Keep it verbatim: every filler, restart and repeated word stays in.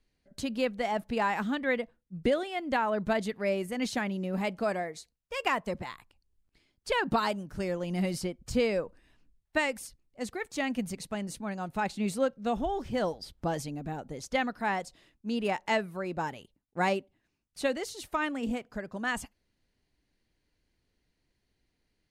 to give the F B I a one hundred billion dollars budget raise and a shiny new headquarters. They got their back. Joe Biden clearly knows it, too. Folks, as Griff Jenkins explained this morning on Fox News, look, the whole Hill's buzzing about this. Democrats, media, everybody, right? So this has finally hit critical mass.